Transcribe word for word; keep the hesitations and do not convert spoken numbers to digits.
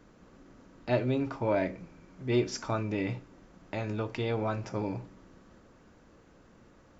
Edwin Koek Babes Conde and Loke Wan Tho